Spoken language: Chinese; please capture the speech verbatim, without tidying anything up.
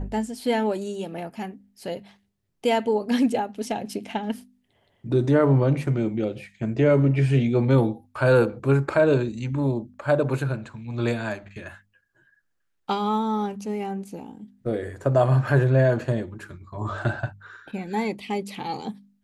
但是虽然我一也没有看，所以第二部我更加不想去看。对，第二部完全没有必要去看，第二部就是一个没有拍的，不是拍的一部拍的不是很成功的恋爱片。哦，这样子啊，对，他哪怕拍成恋爱片也不成功。天，那也太长了。